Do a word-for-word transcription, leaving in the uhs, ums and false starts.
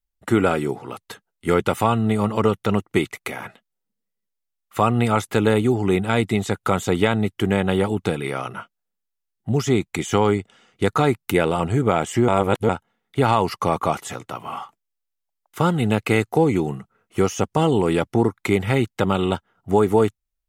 Kyläjuhlat, joita Fanny on odottanut pitkään. Fanny astelee juhliin äitinsä kanssa jännittyneenä ja uteliaana. Musiikki soi ja kaikkialla on hyvää syövää ja hauskaa katseltavaa. Fanny näkee kojun, jossa palloja purkkiin heittämällä voi voittaa